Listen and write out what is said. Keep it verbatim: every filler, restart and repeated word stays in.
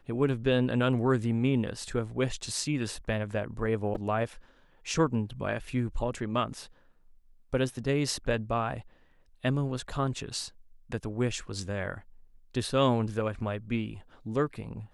It would have been an unworthy meanness to have wished to see the span of that brave old life shortened by a few paltry months. But as the days sped by, Emma was conscious that the wish was there, disowned though it might be, lurking